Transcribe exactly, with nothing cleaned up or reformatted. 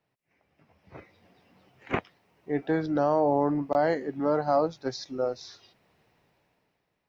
It is now owned by Inverhouse Distillers.